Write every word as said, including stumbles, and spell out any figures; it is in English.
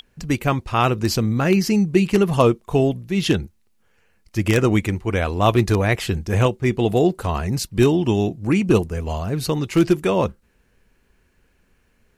to become part of this amazing beacon of hope called Vision. Together we can put our love into action to help people of all kinds build or rebuild their lives on the truth of God.